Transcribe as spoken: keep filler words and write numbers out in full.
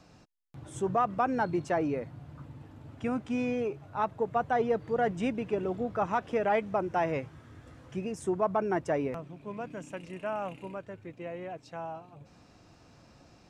सुबह बनना भी चाहिए, क्योंकि आपको पता ही है पूरा जीबी के लोगों का हक है, राइट बनता है कि सुबह बनना चाहिए। हुकूमत संजीदा हुकूमत है, पी टी आई अच्छा